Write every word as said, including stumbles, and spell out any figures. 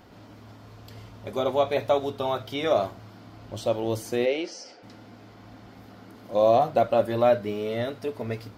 Agora eu vou apertar o botão aqui, ó. Mostrar pra vocês. Ó, dá pra ver lá dentro como é que